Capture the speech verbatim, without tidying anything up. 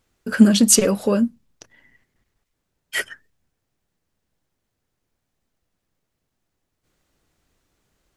可能是结婚。